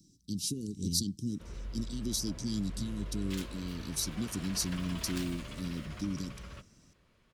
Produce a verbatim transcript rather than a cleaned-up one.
I'm sure mm-hmm. at some point, and obviously playing a character uh, of significance and wanting to uh, do that